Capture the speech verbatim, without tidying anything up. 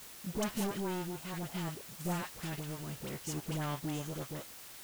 definitely we haven't had that kind of a winter, so we can all be a little bit